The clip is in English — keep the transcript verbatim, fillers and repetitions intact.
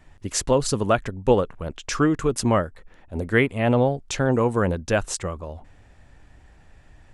The explosive electric bullet went true to its mark, and the great animal turned over in a death struggle.